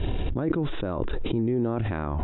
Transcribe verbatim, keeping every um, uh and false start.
Michael felt, he knew not how,